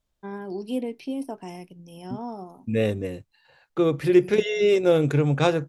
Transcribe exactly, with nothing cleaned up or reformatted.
아, 우기를 피해서 가야겠네요. 네네. 그 음, 필리핀은 그러면 가족